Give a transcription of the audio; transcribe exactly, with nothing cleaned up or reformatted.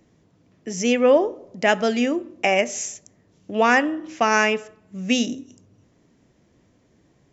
zero W S one five V